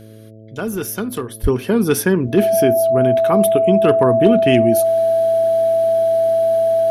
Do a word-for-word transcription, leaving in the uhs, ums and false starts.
Does the sensor still have the same deficits when it comes to interoperability with